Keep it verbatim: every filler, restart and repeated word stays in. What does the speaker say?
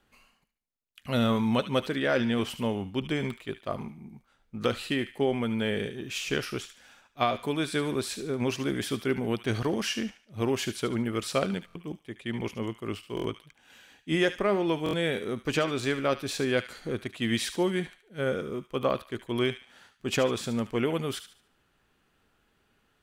матеріальні основи, будинки, там, дахи, комини, ще щось. А коли з'явилася можливість отримувати гроші, гроші – це універсальний продукт, який можна використовувати. І, як правило, вони почали з'являтися як такі військові податки, коли почалися наполеонівські